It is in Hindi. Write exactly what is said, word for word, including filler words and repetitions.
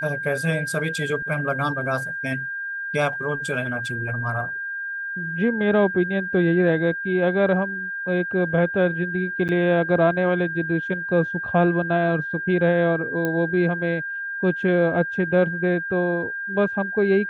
अ, कैसे इन सभी चीजों पे हम लगाम लगा सकते हैं, क्या अप्रोच रहना चाहिए हमारा। जी मेरा ओपिनियन तो यही रहेगा कि अगर हम एक बेहतर जिंदगी के लिए अगर आने वाले जनरेशन को सुखाल बनाए और सुखी रहे और वो भी हमें कुछ अच्छे दर्श दे, तो बस हमको यही